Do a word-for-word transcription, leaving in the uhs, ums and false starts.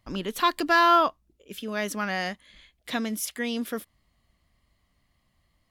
want me to talk about, if you guys want to come and scream for